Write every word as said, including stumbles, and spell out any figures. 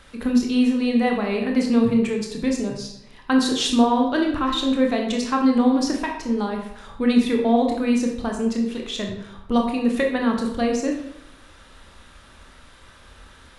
becomes easily in their way and is no hindrance to business. And such small, unimpassioned revenges have an enormous effect in life, running through all degrees of pleasant infliction, blocking the fitment out of places,